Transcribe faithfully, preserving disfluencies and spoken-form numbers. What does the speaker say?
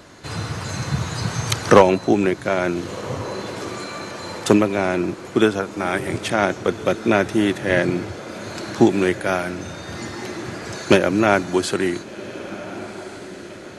รองผู้อำนวยการสำนักงานพุทธศาสนาแห่งชาติปฏิบัติหน้าที่แทนผู้อำนวยการในอำนาจบุษรี